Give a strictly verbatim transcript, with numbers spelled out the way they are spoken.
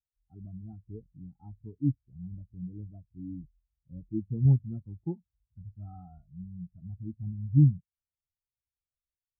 albamu yake ya Afro East, anaenda kuendeleza kui eh, kuipromote na huko katika mm, mataifa mengine.